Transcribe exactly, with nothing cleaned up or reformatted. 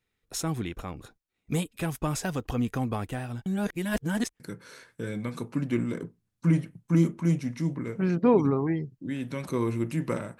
sans vous les prendre. Mais quand vous pensez à votre premier compte bancaire, là, là, là, euh, donc plus de plus, plus, plus du double. Plus du double, oui. Oui, donc aujourd'hui, bah,